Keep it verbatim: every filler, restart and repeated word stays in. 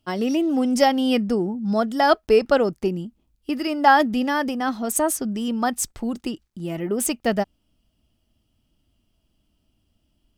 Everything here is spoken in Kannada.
ಅಳಿಲಿಂದ್ ಮುಂಜಾನಿ ಎದ್ದು ಮೊದ್ಲ ಪೇಪರ್ ಓದ್ತೀನಿ, ಇದ್ರಿಂದ ದಿನಾದಿನಾ ಹೊಸಾ ಸುದ್ದಿ ಮತ್ ಸ್ಫೂರ್ತಿ ಎರ್ಡೂ ಸಿಗ್ತದ.